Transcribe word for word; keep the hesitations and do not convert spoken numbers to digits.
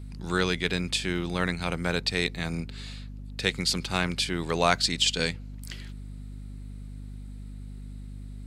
really get into learning how to meditate and taking some time to relax each day.